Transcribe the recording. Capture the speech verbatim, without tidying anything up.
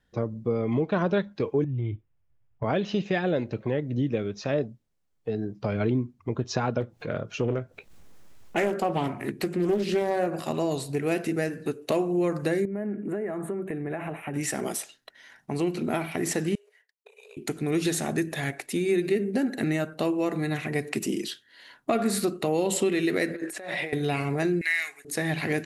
طب ممكن حضرتك تقول لي، وهل في فعلا تقنيات جديدة بتساعد الطيارين، ممكن تساعدك آه، في شغلك؟ ايوه طبعا، التكنولوجيا خلاص دلوقتي بقت بتتطور دايما زي انظمه الملاحه الحديثه مثلا. انظمه الملاحه الحديثه دي التكنولوجيا ساعدتها كتير جدا ان هي تطور منها حاجات كتير، واجهزه التواصل اللي بقت بتسهل عملنا وبتسهل حاجات